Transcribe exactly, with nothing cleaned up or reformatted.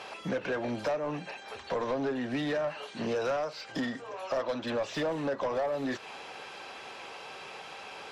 Me preguntaron por dónde vivía, mi edad y a continuación me colgaron diciendo